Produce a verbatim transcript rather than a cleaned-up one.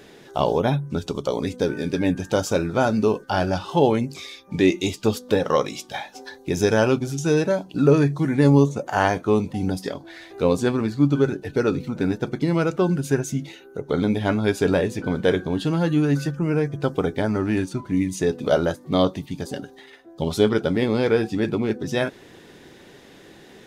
Ahora, nuestro protagonista evidentemente está salvando a la joven de estos terroristas. ¿Qué será lo que sucederá? Lo descubriremos a continuación. Como siempre, mis youtubers, espero disfruten esta pequeña maratón. De ser así, recuerden dejarnos ese like, ese comentario que mucho nos ayuda. Y si es primera vez que está por acá, no olviden suscribirse y activar las notificaciones. Como siempre, también un agradecimiento muy especial